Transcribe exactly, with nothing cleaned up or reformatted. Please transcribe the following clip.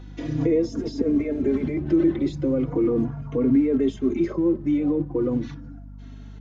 Es descendiente directo de Cristóbal Colón, por vía de su hijo Diego Colón.